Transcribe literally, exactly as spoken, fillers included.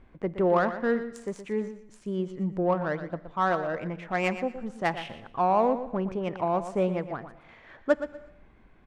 At the door, her sisters seized and bore her to the parlor in a triumphal procession, all pointing and all saying at once, "Look,